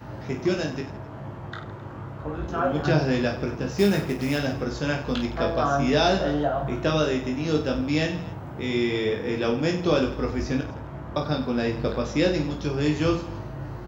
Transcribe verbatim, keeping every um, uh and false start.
gestionan muchas de las prestaciones que tenían las personas con discapacidad. Estaba detenido también eh, el aumento a los profesionales que trabajan con la discapacidad, y muchos de ellos